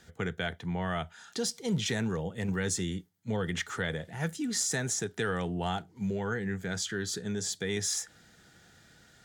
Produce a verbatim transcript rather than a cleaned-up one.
put it back to Maura. Just in general, in resi mortgage credit, have you sensed that there are a lot more investors in this space?